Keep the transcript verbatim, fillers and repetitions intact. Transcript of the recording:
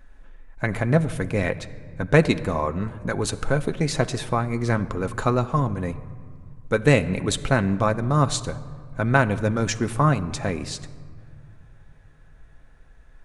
and can never forget a bedded garden that was a perfectly satisfying example of colour harmony. But then it was planned by the master, a man of the most refined taste.